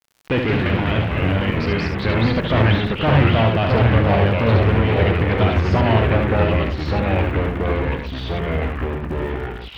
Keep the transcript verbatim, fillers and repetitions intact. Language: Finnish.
tekijämään. Siis siellä on niitä kahden, kahden kaltaisia pelaa ja toisaalta niitäkin tehdään samaa kelpoa, samaa kelpoa, samaa kelpoa.